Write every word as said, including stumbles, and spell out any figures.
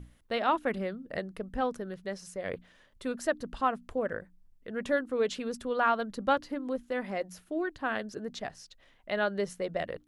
They offered him, and compelled him if necessary, to accept a pot of porter, in return for which he was to allow them to butt him with their heads four times in the chest, and on this they betted.